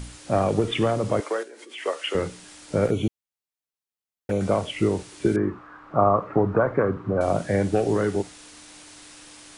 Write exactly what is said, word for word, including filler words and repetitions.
Uh, we're surrounded by great infrastructure uh, as an industrial city uh, for decades now, and what we're able to